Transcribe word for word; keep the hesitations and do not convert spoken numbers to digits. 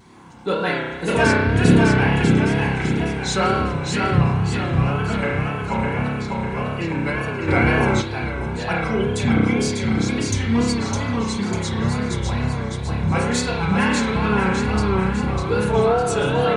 Look, mate, this wasn't, this wasn't, this wasn't, so, so, so, I called two months, two months, two months, two months, two months, two months, two months, I used to, I used to, I used to, I used to, I used to,